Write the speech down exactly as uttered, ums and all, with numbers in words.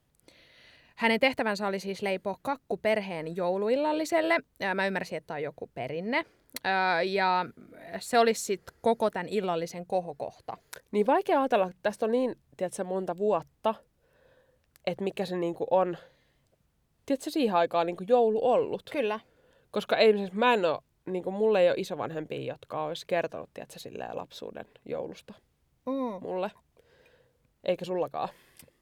Hänen tehtävänsä oli siis leipoa kakku perheen jouluillalliselle. Mä ymmärsin, että tämä on joku perinne. Ja se olisi sitten koko tämän illallisen kohokohta. Niin vaikea ajatella, että tästä on niin, tiedätkö, monta vuotta, että mikä se niinku on, tiedätkö, siihen aikaan niinku joulu ollut. Kyllä. Koska ei, siis mä en ole, niinku, mulla ei ole isovanhempia, jotka olisi kertonut, tiedätkö, silleen lapsuuden joulusta mm. mulle. Eikä sullakaan.